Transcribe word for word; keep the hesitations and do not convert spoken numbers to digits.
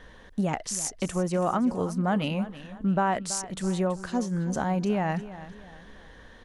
Yes, yes, it was your it was uncle's your money, money, but it was your cousin's idea.